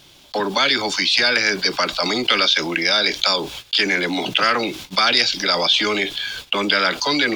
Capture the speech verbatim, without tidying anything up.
por varios oficiales del Departamento de la Seguridad del Estado, quienes le mostraron varias grabaciones donde Alarcón denunció